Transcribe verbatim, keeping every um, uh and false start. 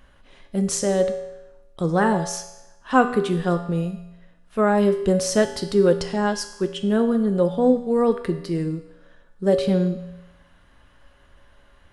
and said, "Alas, how could you help me? For I have been set to do a task which no one in the whole world could do. Let him